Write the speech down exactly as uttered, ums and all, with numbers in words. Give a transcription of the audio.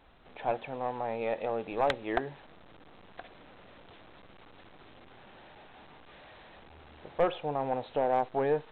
try to turn on my uh, L E D light here. The first one I want to start off with